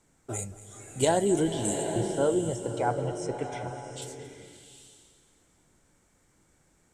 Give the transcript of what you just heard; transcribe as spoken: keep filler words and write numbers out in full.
Gary Ridley is serving as the cabinet secretary.